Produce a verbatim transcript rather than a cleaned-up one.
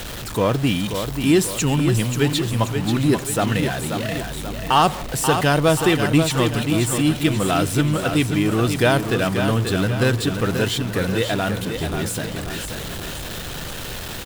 ਕੌਰ ਦੀ ਇਸ ਚੋਣ ਮੁਹਿੰਮ ਵਿੱਚ ਮਕਬੂਲੀਅਤ ਸਾਹਮਣੇ ਆ ਰਹੀ ਹੈ। ਆਪ ਸਰਕਾਰ ਵਾਸਤੇ ਵੱਡੀ ਚੁਣੌਤੀ ਇਹ ਸੀ ਕਿ ਮੁਲਾਜ਼ਮ ਅਤੇ ਬੇਰੋਜ਼ਗਾਰ ਧਿਰਾਂ ਵੱਲੋਂ ਜਲੰਧਰ 'ਚ ਪ੍ਰਦਰਸ਼ਨ ਕਰਨ ਦੇ ਐਲਾਨ ਕੀਤੇ ਹੋਏ ਸਨ।